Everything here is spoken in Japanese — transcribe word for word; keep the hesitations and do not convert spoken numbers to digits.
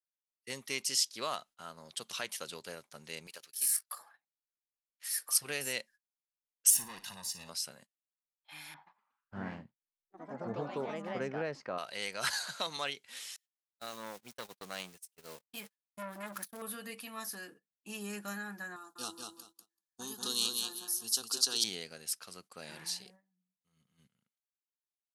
前提知識は、あの、ちょっと入ってた状態だったんで、見たとき。すごい。すごい。それで、すごい楽しめましたね。はい。もうほんと、これぐらいしか映画あんまり、あの、見たことないんですけど。いえ、でもなんか想像できます。いい映画なんだな。いやいや、ほんとにめちゃくちゃいい映画です。家族愛あるし。